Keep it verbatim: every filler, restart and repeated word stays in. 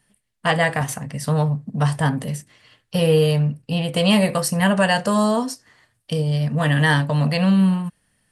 a la casa, que somos bastantes. Eh, y tenía que cocinar para todos. Eh, bueno, nada, como que en un